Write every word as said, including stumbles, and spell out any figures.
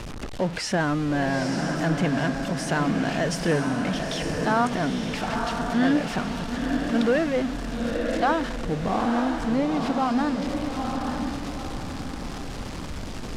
Och sen eh, en timme. Och sen eh, strulmick. Ja. En kvart. Mm. Eller fem. Men då är vi ja. på banan. Nu är vi på banan.